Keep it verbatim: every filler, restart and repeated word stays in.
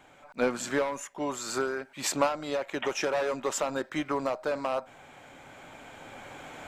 w związku z pismami, jakie docierają do sanepidu na temat